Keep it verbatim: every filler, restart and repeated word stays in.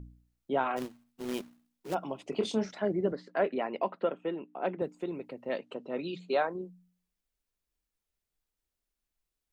يعني لأ ما افتكرش إن أنا شُفت حاجة جديدة، بس أ يعني أكتر فيلم أجدد فيلم كتا كتاريخ يعني